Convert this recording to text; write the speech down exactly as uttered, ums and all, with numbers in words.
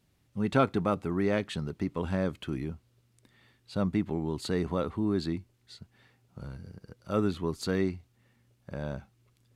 We talked about the reaction that people have to you. Some people will say, "What? Who is he?" Uh, others will say, uh,